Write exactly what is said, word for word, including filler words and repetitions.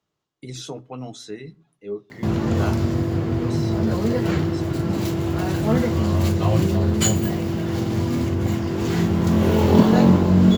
Ils sont prononcés et occupent la aussi la